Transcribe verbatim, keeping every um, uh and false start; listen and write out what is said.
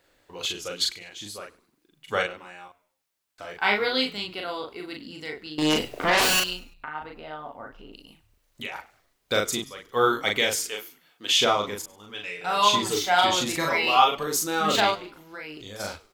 well, she is. I just can't. She's like right up my alley. Type. I really think it'll. It would either be Remy, Abigail, or Katie. Yeah, that seems like. Or I guess if Michelle gets eliminated, oh, she's Michelle a, she's got great. a lot of personality. Michelle would be great. Yeah.